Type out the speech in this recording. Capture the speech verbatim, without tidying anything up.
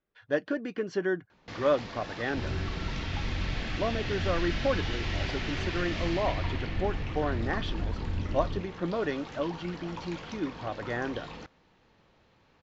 that could be considered drug propaganda. Lawmakers are reportedly also considering a law to deport foreign nationals thought to be promoting L G B T Q propaganda.